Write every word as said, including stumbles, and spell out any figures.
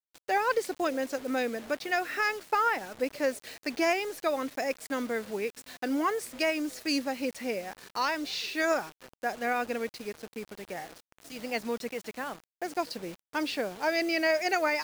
there are disappointments at the moment, but, you know, hang fire, because the games go on for X number of weeks, and once games fever hit here, I'm sure that there are going to be tickets for people to get. So you think there's more tickets to come? There's got to be, I'm sure. I mean, you know, in a way,